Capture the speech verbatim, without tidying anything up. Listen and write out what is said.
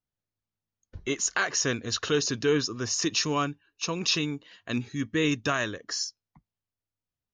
Its accent is close to those of the Sichuan, Chongqing and Hubei dialects.